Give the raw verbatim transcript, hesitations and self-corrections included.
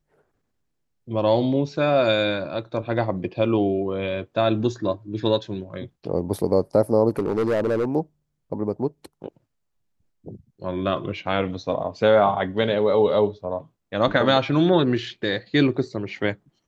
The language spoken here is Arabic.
مروان موسى آه، اكتر حاجه حبيتها له آه، بتاع البوصله البوصله ضاعت في المعين. البوصلة ده تعرف ان هو ممكن الأغنية دي عاملها لأمه قبل ما تموت؟ والله مش عارف بصراحه، بس هي عجباني قوي قوي قوي بصراحه. يعني هو كان عاملها عشان امه، مش تحكي له قصه؟ مش فاهم.